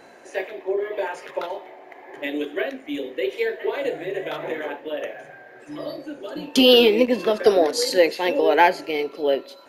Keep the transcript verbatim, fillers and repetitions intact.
Second quarter of basketball, and with Renfield, they care quite a bit about their athletics. Damn, niggas left them on six. I ain't gonna lie, that's getting clipped.